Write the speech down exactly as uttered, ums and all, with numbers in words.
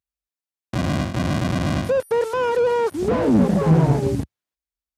Super Mario!